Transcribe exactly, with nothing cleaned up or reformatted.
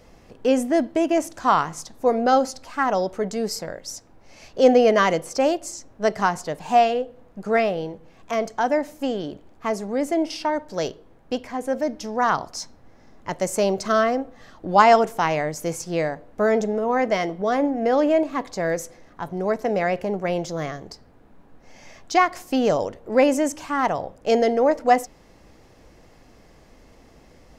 is the biggest cost for most cattle producers. In the United States, the cost of hay, grain, and other feed has risen sharply because of a drought. At the same time, wildfires this year burned more than one million hectares of North American rangeland. Jack Field raises cattle in the Northwest